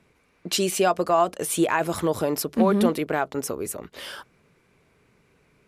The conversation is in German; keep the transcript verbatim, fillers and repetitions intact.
G C runtergeht, sie einfach noch supporten können mhm. und überhaupt und sowieso.